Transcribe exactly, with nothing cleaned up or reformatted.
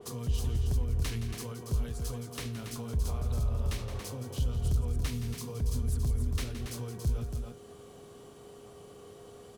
Goldstück, Goldring, Goldpreis, Goldfinger, Goldader, Goldschatz, Goldmine, Goldmünze, Goldmedaille, Goldblatt.